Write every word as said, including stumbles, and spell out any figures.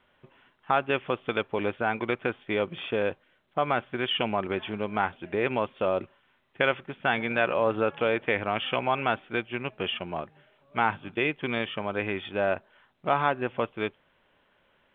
حد فاصله پل زنگوله تا سیاه بشه تا مسیر شمال به جنوب محدوده ماسال. ترافیک سنگین در آزادراه تهران شمال مسیر جنوب به شمال محدوده تونل شماره هجده و حد فاصله